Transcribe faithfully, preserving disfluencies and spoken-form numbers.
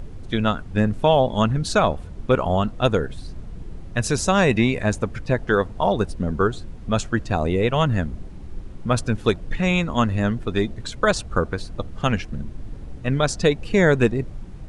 do not then fall on himself, but on others. And society, as the protector of all its members, must retaliate on him, must inflict pain on him for the express purpose of punishment, and must take care that it